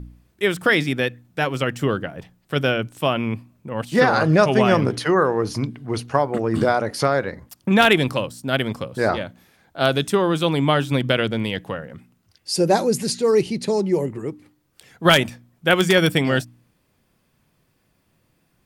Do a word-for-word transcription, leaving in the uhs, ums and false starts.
it was crazy that that was our tour guide for the fun North Shore. Yeah, nothing Hawaiian. on the tour was was probably that exciting. Not even close. Not even close. Yeah. yeah. Uh, the tour was only marginally better than the aquarium. So that was the story he told your group. Right. That was the other thing where